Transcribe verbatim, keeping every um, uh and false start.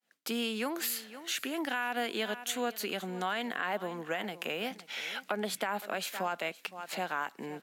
Die Jungs spielen gerade ihre Tour zu ihrem neuen Album Renegade und ich darf euch vorweg verraten,